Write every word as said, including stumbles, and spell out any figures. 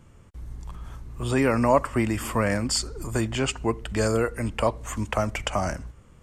They are not really friends, they just work together and talk from time to time.